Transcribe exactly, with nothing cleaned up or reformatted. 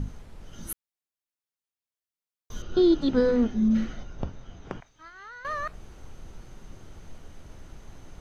いい気分。